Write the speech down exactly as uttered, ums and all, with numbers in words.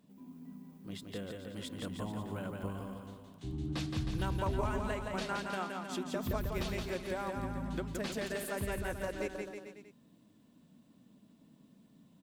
Mister Mister Bone Rapper. Number one like banana, shoot the fucking nigga down. Don't touch her, that's another.